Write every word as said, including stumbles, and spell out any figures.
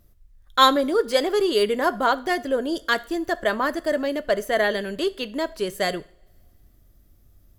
ఆమెను జనవరి ఏడున బాగ్దాద్లోని అత్యంత ప్రమాదకరమైన పరిసరాల నుండి కిడ్నాప్ చేశారు.